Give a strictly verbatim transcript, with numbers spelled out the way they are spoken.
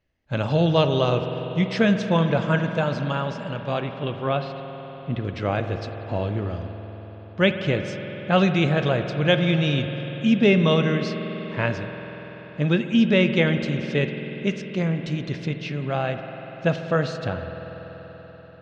and a whole lot of love, you transformed one hundred thousand miles and a body full of rust into a drive that's all your own. Brake kits, L E D headlights, whatever you need, eBay Motors has it. And with eBay Guaranteed Fit, it's guaranteed to fit your ride the first time.